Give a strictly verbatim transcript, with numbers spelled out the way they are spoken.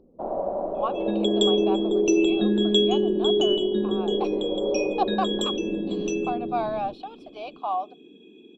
Well, I'm going to kick the mic back over to you for yet another uh, part of our uh, show today called